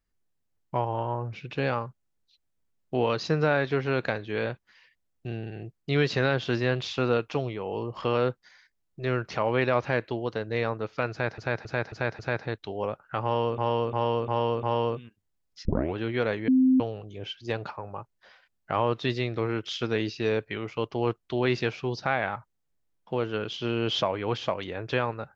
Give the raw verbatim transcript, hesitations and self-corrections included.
哦，是这样。我现在就是感觉，嗯，因为前段时间吃的重油和那种调味料太多的那样的饭菜菜菜太多了，然后然后然后然后然后嗯，我就越来越重饮食健康嘛。然后最近都是吃的一些，比如说多多一些蔬菜啊，或者是少油少盐这样的。